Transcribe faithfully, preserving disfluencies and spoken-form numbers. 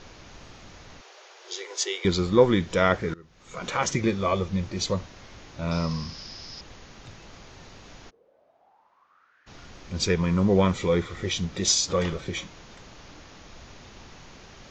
As you can see, it gives us a lovely dark, fantastic little olive mint, this one. Um, I'd say my number one fly for fishing this style of fishing.